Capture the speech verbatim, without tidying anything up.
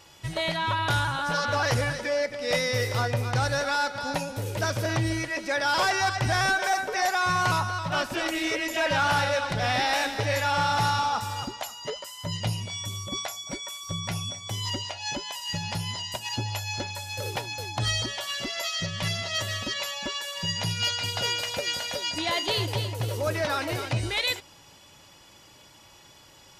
हृदय के अंदर रखूं तस्वीर जड़ाए प्रेम तेरा, तस्वीर जड़ाए प्रेम तेरा। बोलिए रानी।